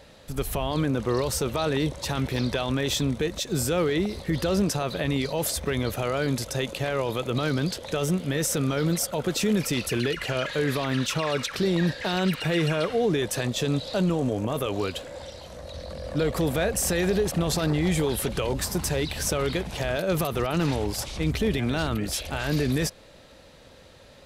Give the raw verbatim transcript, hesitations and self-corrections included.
The farm in the Barossa Valley, champion Dalmatian bitch Zoe, who doesn't have any offspring of her own to take care of at the moment, doesn't miss a moment's opportunity to lick her ovine charge clean and pay her all the attention a normal mother would. Local vets say that it's not unusual for dogs to take surrogate care of other animals, including lambs, and in this